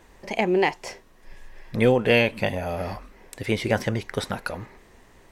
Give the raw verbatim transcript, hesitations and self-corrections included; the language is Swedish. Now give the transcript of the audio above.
till ämnet. Jo, det kan jag. Det finns ju ganska mycket att snacka om.